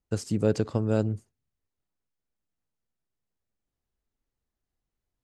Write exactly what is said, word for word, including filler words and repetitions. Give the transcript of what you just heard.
dass die weiterkommen werden.